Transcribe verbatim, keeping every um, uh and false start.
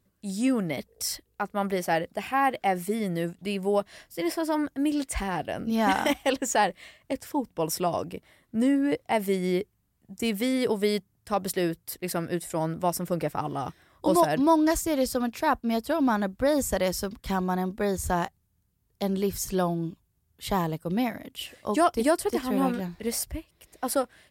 unit, att man blir så här, det här är vi nu, det är vår, så är det så som militären yeah. eller så här, ett fotbollslag. Nu är vi, det är vi och vi tar beslut liksom utifrån vad som funkar för alla. Och, och må- så här. Många ser det som en trap, men jag tror om man embracear det så kan man embracea en livslång kärlek och marriage. Och jag, det, jag tror att det, det handlar om respekt. Alltså,